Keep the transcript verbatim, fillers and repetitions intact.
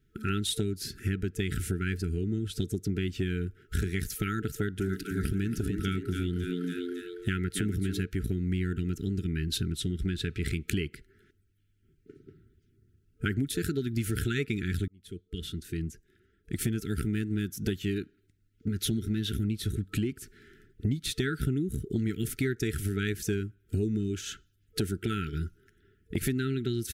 aanstoot hebben tegen verwijfde homo's, dat dat een beetje gerechtvaardigd werd door het argumenten gebruiken van, ja, met sommige mensen heb je gewoon meer dan met andere mensen. Met sommige mensen heb je geen klik. Maar ik moet zeggen dat ik die vergelijking eigenlijk niet zo passend vind. Ik vind het argument met dat je met sommige mensen gewoon niet zo goed klikt, niet sterk genoeg om je afkeer tegen verwijfde homo's te verklaren. Ik vind namelijk dat het